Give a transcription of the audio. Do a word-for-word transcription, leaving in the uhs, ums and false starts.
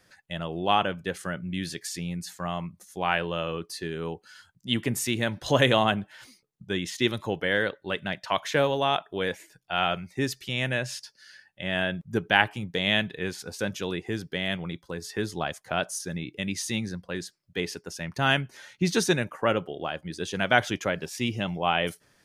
in a lot of different music scenes, from Fly Low to, you can see him play on the Stephen Colbert late night talk show a lot with um, his pianist, and the backing band is essentially his band when he plays his live cuts, and he and he sings and plays bass at the same time. He's just an incredible live musician. I've actually tried to see him live